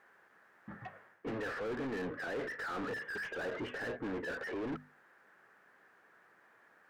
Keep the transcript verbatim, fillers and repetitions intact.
In der folgenden Zeit kam es zu Streitigkeiten mit Athen.